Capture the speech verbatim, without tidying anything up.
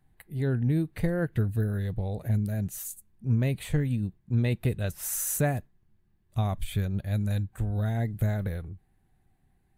your new character variable and then make sure you make it a set option and then drag that in.